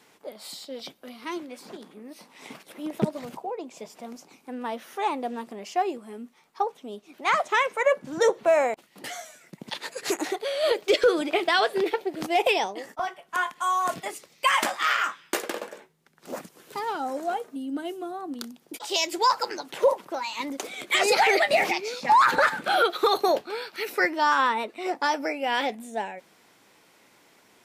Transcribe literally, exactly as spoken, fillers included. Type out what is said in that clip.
this is behind the scenes. So we used all the recording systems, and my friend, I'm not going to show you him, helped me. Now time for the blooper! Dude, that was an epic fail! Look at all this guys! Ah! Ow, I need my mommy. Kids, welcome to Poopland! That's what you're going to show. Oh, I forgot. I forgot, sorry.